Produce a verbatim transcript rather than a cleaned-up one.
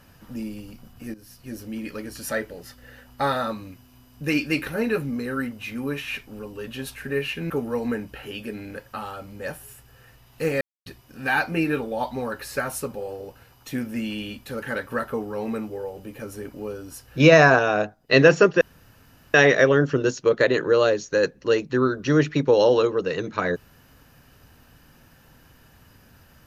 the his his immediate like his disciples. Um, they they kind of married Jewish religious tradition, a Roman pagan uh, myth, and that made it a lot more accessible to the to the kind of Greco-Roman world because it was yeah, and that's something I, I learned from this book. I didn't realize that like there were Jewish people all over the empire.